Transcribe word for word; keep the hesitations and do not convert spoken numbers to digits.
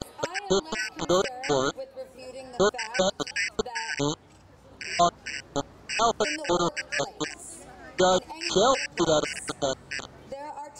I am not concerned with refuting the fact that in the workplace, in any workplace, there are